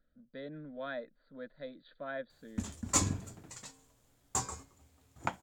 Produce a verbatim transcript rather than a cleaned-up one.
Ben Whites with H five suit.